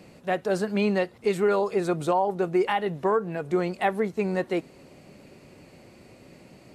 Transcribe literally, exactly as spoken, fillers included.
That doesn't mean that Israel is absolved of the added burden of doing everything that they